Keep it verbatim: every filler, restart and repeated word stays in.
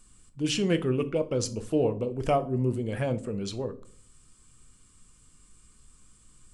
The shoemaker looked up as before, but without removing a hand from his work.